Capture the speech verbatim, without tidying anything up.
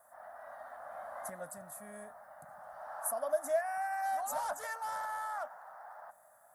进了禁区，扫到门前，球进了。